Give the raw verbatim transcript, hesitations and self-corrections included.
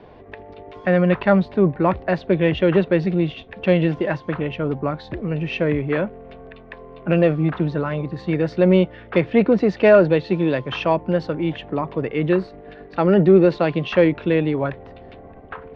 And then when it comes to blocked aspect ratio, it just basically ch changes the aspect ratio of the blocks. I'm going to just show you here. I don't know if YouTube is allowing you to see this. Let me, okay, frequency scale is basically like a sharpness of each block or the edges. So I'm going to do this so I can show you clearly what